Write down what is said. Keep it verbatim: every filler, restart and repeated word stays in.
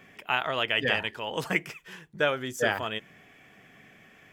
are like identical. Yeah. Like that would be so yeah. funny.